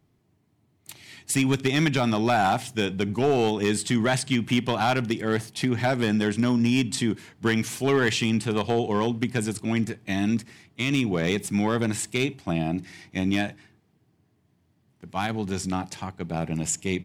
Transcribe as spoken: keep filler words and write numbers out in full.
See, with the image on the left, the, the goal is to rescue people out of the earth to heaven. There's no need to bring flourishing to the whole world because it's going to end anyway. It's more of an escape plan, and yet the Bible does not talk about an escape